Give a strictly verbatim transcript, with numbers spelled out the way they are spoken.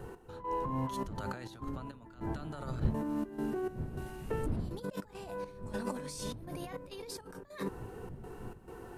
きっと高い食パンでも買ったんだろう。見てこれ、この頃 シーエム でやっている食パン。